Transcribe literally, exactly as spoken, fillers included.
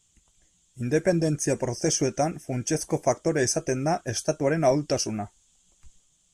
Independentzia prozesuetan funtsezko faktorea izaten da estatuaren ahultasuna.